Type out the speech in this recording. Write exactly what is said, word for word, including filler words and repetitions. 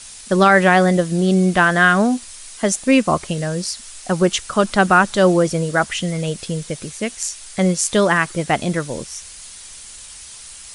The large island of Mindanao has three volcanoes, of which Cotabato was in eruption in eighteen fifty-six and is still active at intervals.